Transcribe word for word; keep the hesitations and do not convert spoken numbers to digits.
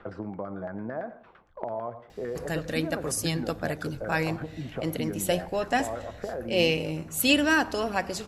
hasta el treinta por ciento para quienes paguen en treinta y seis cuotas, eh, sirva a todos aquellos